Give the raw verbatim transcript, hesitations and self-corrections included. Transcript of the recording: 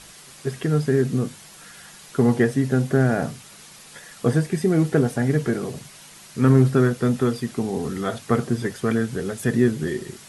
Es que no sé, no, como que así tanta. O sea, es que sí me gusta la sangre, pero no me gusta ver tanto así como las partes sexuales de las series de